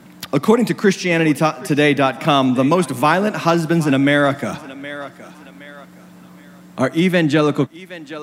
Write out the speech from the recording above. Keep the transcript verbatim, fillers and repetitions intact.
According to Christianity Today dot com, the most violent husbands in America are evangelical